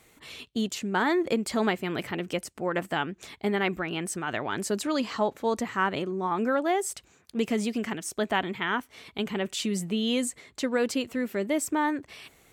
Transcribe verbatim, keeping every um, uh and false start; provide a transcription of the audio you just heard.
each month until my family kind of gets bored of them. And then I bring in some other ones. So it's really helpful to have a longer list because you can kind of split that in half and kind of choose these to rotate through for this month.